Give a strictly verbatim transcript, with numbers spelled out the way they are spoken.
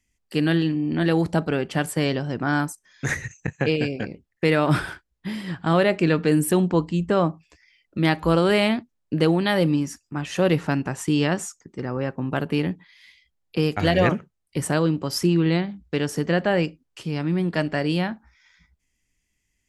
que no, le- no le gusta aprovecharse de los demás. Eh, pero ahora que lo pensé un poquito, me acordé de una de mis mayores fantasías, que te la voy a compartir. Eh, A Claro, ver. es algo imposible, pero se trata de que a mí me encantaría